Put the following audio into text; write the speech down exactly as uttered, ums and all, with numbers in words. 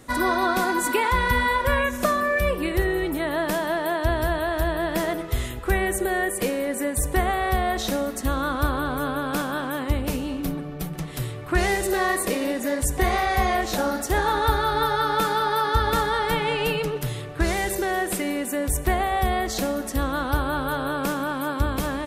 Ones gathered for reunion. Christmas is a special time. Christmas is a special time. Christmas is a special time.